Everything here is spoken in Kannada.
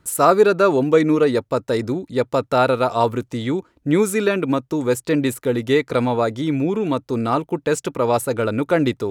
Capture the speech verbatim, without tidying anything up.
ಸಾವಿರದ ಒಂಬೈನೂರ ಎಪ್ಪತ್ತೈದು, ಎಪ್ಪತ್ತಾರರ ಆವೃತ್ತಿಯು ನ್ಯೂಜಿಲೆಂಡ್ ಮತ್ತು ವೆಸ್ಟ್ ಇಂಡೀಸ್ಗಳಿಗೆ ಕ್ರಮವಾಗಿ ಮೂರು ಮತ್ತು ನಾಲ್ಕು ಟೆಸ್ಟ್ ಪ್ರವಾಸಗಳನ್ನು ಕಂಡಿತು.